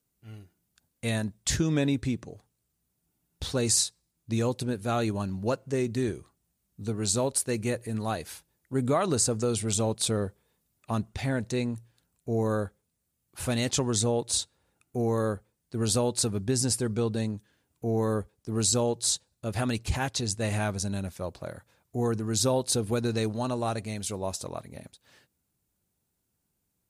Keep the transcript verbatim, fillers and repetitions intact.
Mm. And too many people place the ultimate value on what they do, the results they get in life, regardless of those results are on parenting or financial results or the results of a business they're building or the results of how many catches they have as an N F L player or the results of whether they won a lot of games or lost a lot of games.